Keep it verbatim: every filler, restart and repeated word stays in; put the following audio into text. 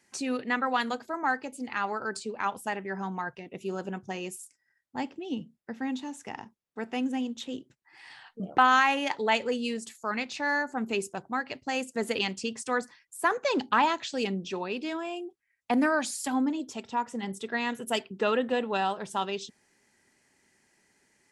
to number one, look for markets an hour or two outside of your home market. If you live in a place like me or Francesca, where things ain't cheap. Yeah. Buy lightly used furniture from Facebook Marketplace, visit antique stores, something I actually enjoy doing. And there are so many TikToks and Instagrams. It's like, go to Goodwill or Salvation